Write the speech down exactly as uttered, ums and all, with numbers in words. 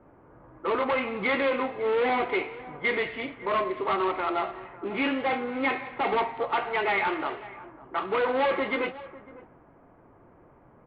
loolu mooy ngëneelu woote jëme ci borom bi subhanahu wa taala ngir nga ñag sa bopp ak ña ngay àndal ndax booy woote jëme